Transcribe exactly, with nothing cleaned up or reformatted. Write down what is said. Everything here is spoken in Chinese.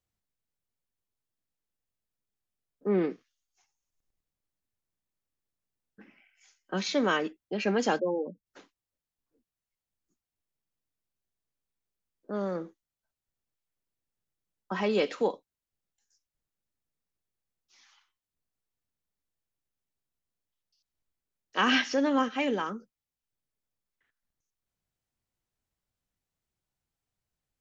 嗯，啊，是吗？有什么小动物？嗯，我还野兔。啊，真的吗？还有狼。